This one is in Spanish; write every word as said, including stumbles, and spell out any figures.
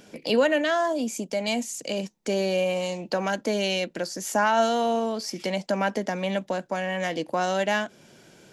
Y bueno, nada, y si tenés este tomate procesado, si tenés tomate también lo podés poner en la licuadora